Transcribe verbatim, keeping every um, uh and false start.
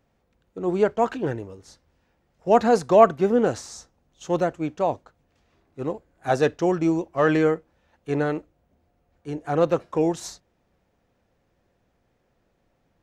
You know, we are talking animals. What has God given us so that we talk? You know, as I told you earlier in an in another course,